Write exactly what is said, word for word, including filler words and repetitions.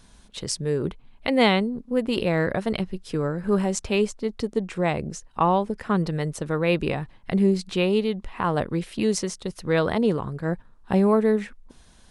mood, and then, with the air of an epicure who has tasted to the dregs all the condiments of Arabia and whose jaded palate refuses to thrill any longer, I ordered